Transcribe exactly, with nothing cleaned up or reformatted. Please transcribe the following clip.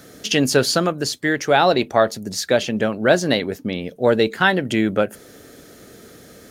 So some of the spirituality parts of the discussion don't resonate with me, or they kind of do, but